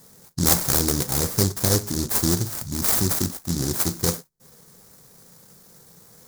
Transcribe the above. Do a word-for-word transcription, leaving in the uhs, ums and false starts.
Nach einem Aufenthalt in Fürth widmet sich die Musiker